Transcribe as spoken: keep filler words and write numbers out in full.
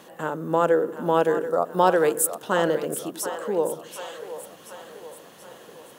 um, moder moder moderates the planet and keeps it cool.